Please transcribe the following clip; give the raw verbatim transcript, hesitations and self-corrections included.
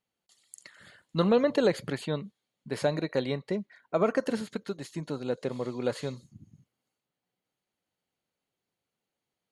Normalmente la expresión "de sangre caliente" abarca tres aspectos distintos de la termorregulación.